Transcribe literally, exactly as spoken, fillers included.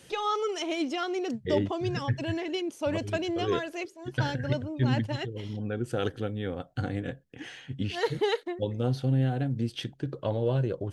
O anın heyecanıyla dopamin, adrenalin, serotonin ne varsa hepsini salgıladın zaten. Hormonları salgılanıyor. Aynen. İşte ondan sonra Yaren biz çıktık ama var ya o